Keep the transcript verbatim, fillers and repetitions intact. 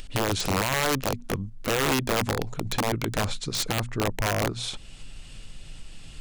He has lied like the very devil, continued Augustus after a pause.